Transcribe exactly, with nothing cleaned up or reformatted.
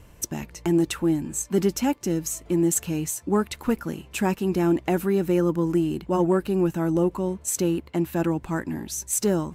and the twins. The detectives, in this case, worked quickly, tracking down every available lead while working with our local, state, and federal partners. Still,